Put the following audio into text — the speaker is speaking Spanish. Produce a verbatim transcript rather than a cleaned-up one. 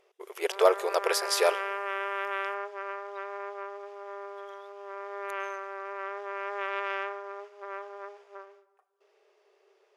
virtual que una presencial.